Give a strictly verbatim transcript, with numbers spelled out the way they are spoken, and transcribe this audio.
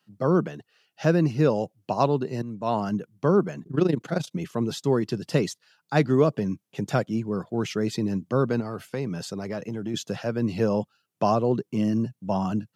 bourbon, Heaven Hill bottled in bond bourbon. It really impressed me from the story to the taste. I grew up in Kentucky where horse racing and bourbon are famous, and I got introduced to Heaven Hill bottled in bond